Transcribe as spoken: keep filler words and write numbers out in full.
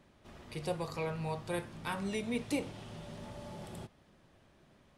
Kita bakalan motret unlimited.